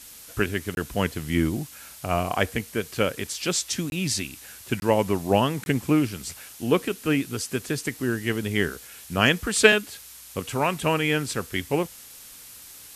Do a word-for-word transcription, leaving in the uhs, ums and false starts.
particular point of view. Uh, I think that uh, it's just too easy to draw the wrong conclusions. Look at the, the statistic we were given here. nine percent of Torontonians are people of